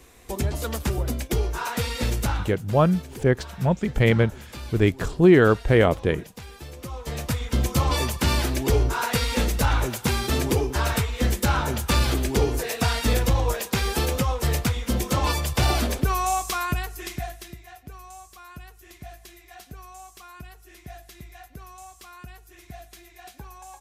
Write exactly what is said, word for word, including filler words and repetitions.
Get one fixed monthly payment with a clear payoff date.